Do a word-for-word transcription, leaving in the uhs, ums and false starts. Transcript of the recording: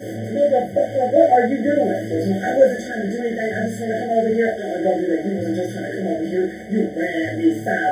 Where the fuck, like, what are you doing? I wasn't trying to do anything. I just want to come over here. Oh, don't do that. You weren't just trying to come over here. You ran me foul.